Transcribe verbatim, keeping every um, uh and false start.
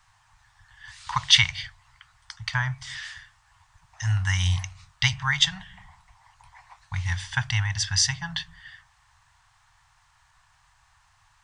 Quick check. Okay, in the deep region we have fifty meters per second.